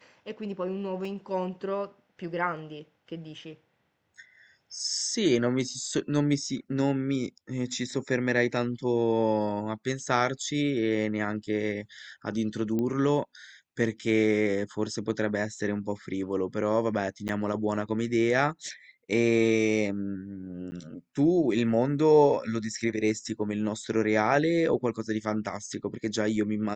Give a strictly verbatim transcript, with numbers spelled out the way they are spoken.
e quindi poi un nuovo incontro più grandi, che dici? Sì, non mi, si- so- non mi, si- non mi, eh, ci soffermerei tanto a pensarci e neanche ad introdurlo perché forse potrebbe essere un po' frivolo, però vabbè, teniamola buona come idea. E mm, tu il mondo lo descriveresti come il nostro reale o qualcosa di fantastico? Perché già io mi